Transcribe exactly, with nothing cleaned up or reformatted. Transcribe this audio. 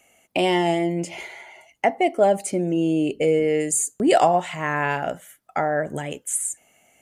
And epic love to me is we all have our lights.